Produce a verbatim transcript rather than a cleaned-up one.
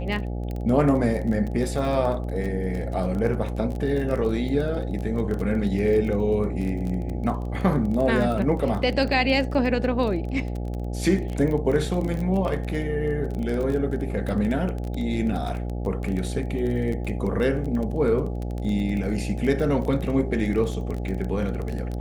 No, no, me, me empieza eh, a doler bastante la rodilla y tengo que ponerme hielo y no, no, ah, ya, nunca más. ¿Te tocaría escoger otro hobby? Sí, tengo por eso mismo, es que le doy a lo que te dije, a caminar y nadar, porque yo sé que, que correr no puedo y la bicicleta lo encuentro muy peligroso porque te pueden atropellar.